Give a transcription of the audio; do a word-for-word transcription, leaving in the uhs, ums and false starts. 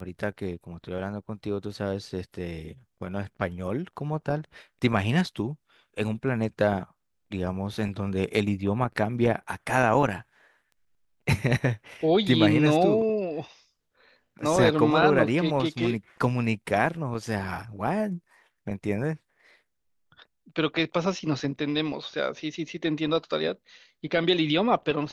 ahorita que como estoy hablando contigo, tú sabes, este, bueno, español como tal, ¿te imaginas tú en un planeta, digamos, en donde el idioma cambia a cada hora? ¿Te Oye, imaginas tú? no, O no, sea, ¿cómo hermano, ¿qué, qué, lograríamos qué? muni- comunicarnos? O sea, what? ¿Me entiendes? Pero ¿qué pasa si nos entendemos? O sea, sí, sí, sí te entiendo a totalidad y cambia el idioma, pero